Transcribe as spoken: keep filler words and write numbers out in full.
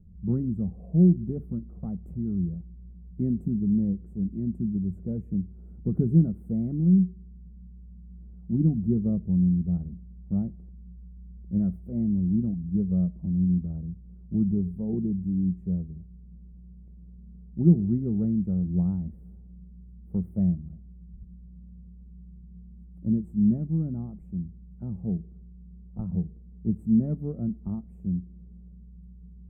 brings a whole different criteria into the mix and into the discussion, because in a family, we don't give up on anybody, right? In our family, we don't give up on anybody. We're devoted to each other. We'll rearrange our life for family. And it's never an option, I hope, I hope, it's never an option